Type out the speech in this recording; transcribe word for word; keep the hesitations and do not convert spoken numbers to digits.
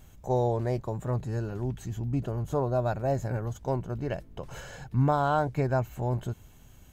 nei confronti della Luzzi, subito non solo da Varese nello scontro diretto, ma anche da Alfonso